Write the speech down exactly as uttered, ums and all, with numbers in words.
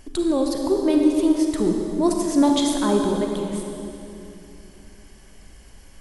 Du knows a good many things too, most as much as I do, I guess.